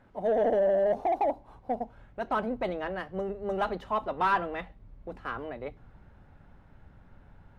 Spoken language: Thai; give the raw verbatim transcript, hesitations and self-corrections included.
โอ้โหแล้วตอนที่เป็นอย่างนั้นน่ะมึงมึงรับผิดชอบกับบ้านมึงไหมกูถามมึงหน่อยดิ